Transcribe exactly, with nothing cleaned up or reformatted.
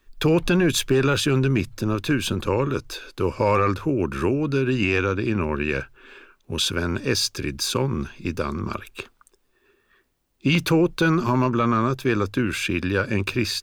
Tåten utspelar sig under mitten av tusentalet då Harald Hårdråde regerade i Norge och Sven Estridsson i Danmark. I Tåten har man bland annat velat urskilja en kristen